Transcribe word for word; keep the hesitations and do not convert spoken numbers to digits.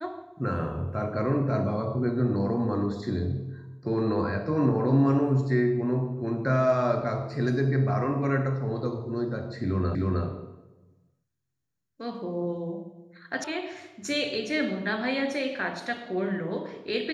না, তার কারণ তার বাবা খুব একজন নরম মানুষ ছিলেন। তো ন এত নরম মানুষ যে কোনো কোনটা কা ছেলেদেরকে বারণ করার একটা ক্ষমতা কখনোই তার ছিল না ছিল না। ওহো! আজকে যে এই যে মুন্না ভাইয়া যে এই কাজটা করল, এর